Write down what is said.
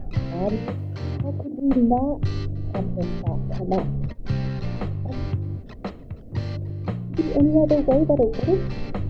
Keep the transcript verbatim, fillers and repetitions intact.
And how could we not have this thought come up? Be any other way that it wouldn't?